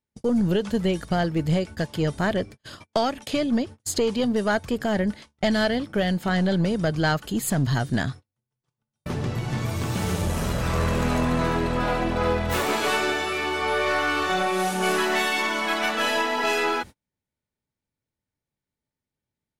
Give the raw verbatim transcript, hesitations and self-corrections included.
पूर्ण वृद्ध देखभाल विधेयक का किया पारित। और खेल में स्टेडियम विवाद के कारण एनआरएल ग्रैंड फाइनल में बदलाव की संभावना।